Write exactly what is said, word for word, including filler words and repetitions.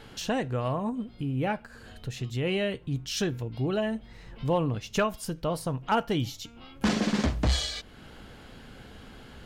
Czego i jak to się dzieje i czy w ogóle wolnościowcy to są ateiści?